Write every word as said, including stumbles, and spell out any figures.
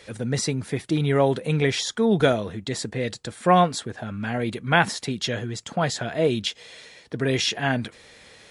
of the missing fifteen-year-old English schoolgirl who disappeared to France with her married maths teacher who is twice her age. The British and